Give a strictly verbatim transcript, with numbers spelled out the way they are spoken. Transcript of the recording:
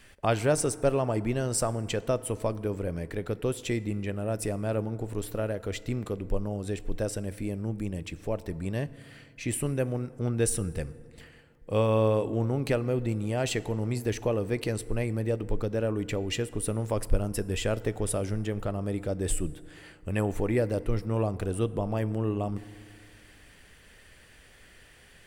Aș vrea să sper la mai bine, însă am încetat să o fac de o vreme. Cred că toți cei din generația mea rămân cu frustrarea că știm că după nouăzeci putea să ne fie nu bine, ci foarte bine și suntem unde suntem. Uh, un unchi al meu din Iași, economist de școală veche, îmi spunea imediat după căderea lui Ceaușescu să nu-mi fac speranțe deșarte că o să ajungem ca în America de Sud. În euforia de atunci nu l-am crezut, ba mai mult l-am